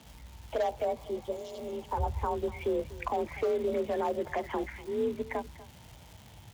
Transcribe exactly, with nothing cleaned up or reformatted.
Trata aqui de instalação desse Conselho Regional de Educação Física,